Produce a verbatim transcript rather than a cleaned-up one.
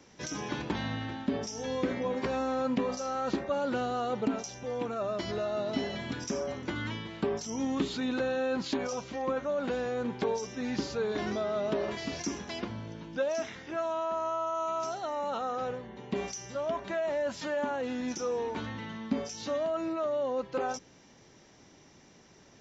Voy guardando las palabras por hablar. Tu silencio a fuego lento dice más. Dejar lo que se ha ido, solo otra